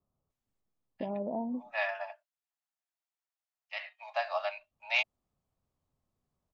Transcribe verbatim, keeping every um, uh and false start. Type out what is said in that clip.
Trời ơi! Là là người ta gọi là nem.